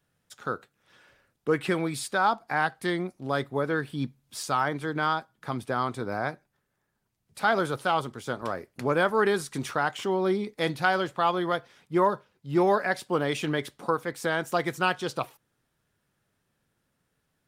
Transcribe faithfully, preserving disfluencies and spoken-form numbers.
It's Kirk. But can we stop acting like whether he signs or not comes down to that? Tyler's a thousand percent right. Whatever it is contractually, and Tyler's probably right. Your your explanation makes perfect sense. Like, it's not just a